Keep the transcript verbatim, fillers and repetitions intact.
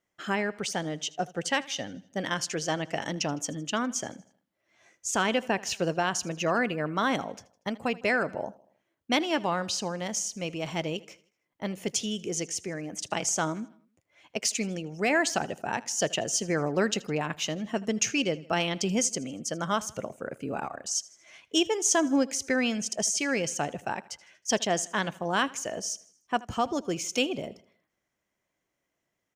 higher percentage of protection than AstraZeneca and Johnson and Johnson. Side effects for the vast majority are mild and quite bearable. Many have arm soreness, maybe a headache, and fatigue is experienced by some. Extremely rare side effects, such as severe allergic reaction, have been treated by antihistamines in the hospital for a few hours. Even some who experienced a serious side effect, such as anaphylaxis, have publicly stated